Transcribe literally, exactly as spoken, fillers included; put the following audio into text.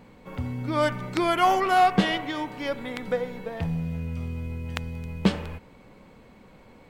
Good, good old loving you give me, baby.